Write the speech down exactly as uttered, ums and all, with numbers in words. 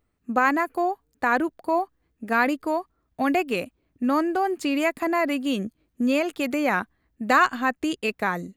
ᱵᱟᱱᱟ ᱠᱚ, ᱛᱟᱹᱨᱩᱵᱽ ᱠᱚ, ᱜᱟᱹᱬᱤ ᱠᱚ ᱚᱸᱰᱮᱜᱮ ᱱᱚᱱᱫᱚᱱ ᱪᱤᱲᱤᱭᱟᱠᱷᱟᱱᱟ ᱨᱮᱜᱤᱧ ᱧᱮᱞ ᱠᱮᱫᱮᱭᱟ ᱫᱟᱜᱽ ᱦᱟᱹᱛᱤ ᱮᱠᱟᱞ ᱾